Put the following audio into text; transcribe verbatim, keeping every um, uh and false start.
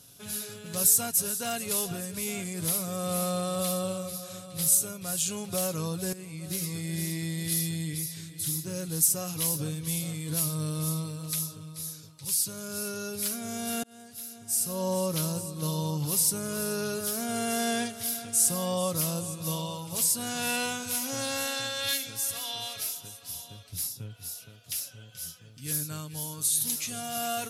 وسط دریا بمیرم مثل مجنون برا لیلی، تو دل صحرا بمیرم. حسین صار الله، حسین صار الله، حسین صار. یه نماز تو کربلا